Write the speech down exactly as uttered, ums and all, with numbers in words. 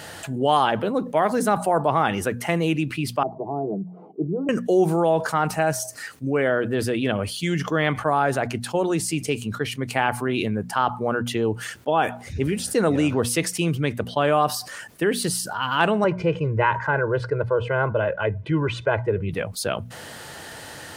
why. But look, Barkley's not far behind. He's like ten A D P spots behind him. If you're in an overall contest where there's a you know a huge grand prize, I could totally see taking Christian McCaffrey in the top one or two. But if you're just in a yeah. league where six teams make the playoffs, there's just I don't like taking that kind of risk in the first round. But I, I do respect it if you do. So.